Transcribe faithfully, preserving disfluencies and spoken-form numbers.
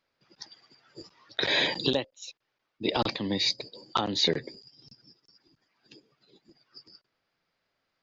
"Let's," the alchemist answered.